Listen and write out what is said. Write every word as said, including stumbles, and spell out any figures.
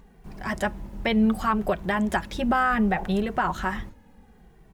อาจจะเป็นความกดดันจากที่บ้านแบบนี้หรือเปล่าคะ